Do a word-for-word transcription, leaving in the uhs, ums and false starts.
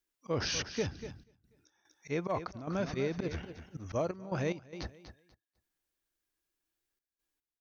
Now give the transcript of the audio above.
Ørske. Jeg vakna med feber, varm og heit.